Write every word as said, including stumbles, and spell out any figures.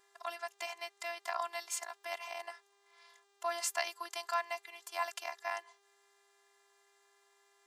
olivat tehneet töitä onnellisena perheenä. Pojasta ei kuitenkaan näkynyt jälkeäkään.